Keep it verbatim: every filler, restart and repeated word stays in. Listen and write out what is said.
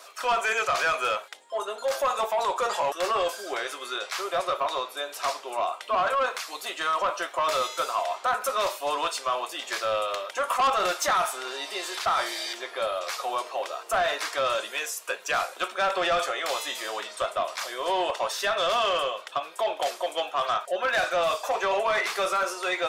突然之间就长这样子了。我能够换个防守更好，何乐而不为？是不是？就是两者防守之间差不多啦。对啊，因为我自己觉得换 Jae Crowder 更好啊。但这个符合逻辑吗？我自己觉得 Jae Crowder 的价值一定是大于这个 Caldwell Pope 的，在这个里面是等价的，我就不跟他多要求，因为我自己觉得我已经赚到了。哎呦，好香啊！旁共共共共旁啊！我们两个控球后卫，一个三十四岁，一个